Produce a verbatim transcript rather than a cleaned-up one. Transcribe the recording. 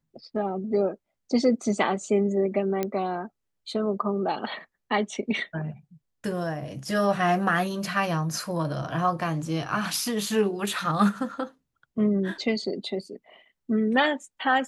是啊，就就是紫霞仙子跟那个孙悟空的爱情。对对，就还蛮阴差阳错的，然后感觉啊世事无常。嗯，确实确实。嗯，那他